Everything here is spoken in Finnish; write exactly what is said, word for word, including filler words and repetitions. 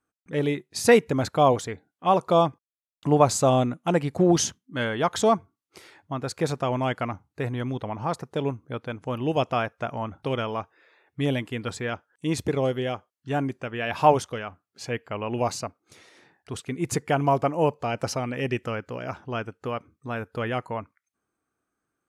Eli seitsemäs kausi alkaa. Luvassa on ainakin kuusi ö, jaksoa. Mä oon tässä kesätauon aikana tehnyt jo muutaman haastattelun, joten voin luvata, että on todella mielenkiintoisia, inspiroivia, jännittäviä ja hauskoja seikkailuja luvassa. Tuskin itsekään maltan odottaa, että saan ne editoitua ja laitettua, laitettua jakoon.